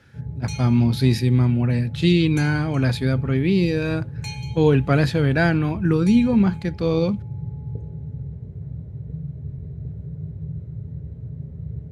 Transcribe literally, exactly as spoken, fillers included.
La famosísima muralla china, o la ciudad prohibida, o el Palacio de Verano. Lo digo más que todo